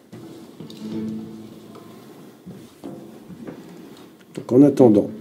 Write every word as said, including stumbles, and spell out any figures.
Donc en attendant,